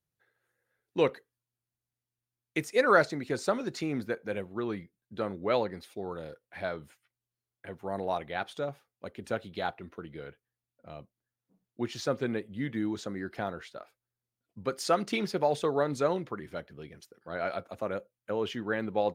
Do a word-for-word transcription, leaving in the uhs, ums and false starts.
Look, it's interesting because some of the teams that, that have really done well against Florida have have run a lot of gap stuff. Like Kentucky gapped them pretty good, uh, which is something that you do with some of your counter stuff. But some teams have also run zone pretty effectively against them, right? I, I thought L S U ran the ball